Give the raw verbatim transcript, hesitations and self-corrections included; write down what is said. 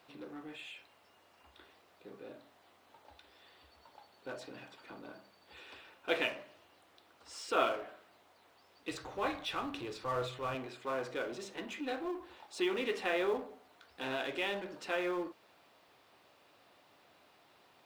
If you look rubbish, a little bit. That's going to have to become there. Okay, so it's quite chunky as far as flying as flyers go. Is this entry level? So you'll need a tail. Uh, again, with the tail,